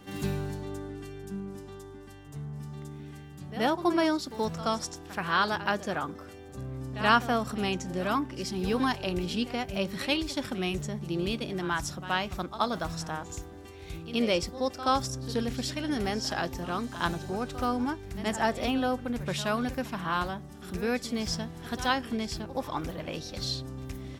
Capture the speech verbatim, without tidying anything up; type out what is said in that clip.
Welkom bij onze podcast Verhalen uit de Rank. Rafael Gemeente De Rank is een jonge, energieke, evangelische gemeente die midden in de maatschappij van alle dag staat. In deze podcast zullen verschillende mensen uit de Rank aan het woord komen met uiteenlopende persoonlijke verhalen, gebeurtenissen, getuigenissen of andere weetjes.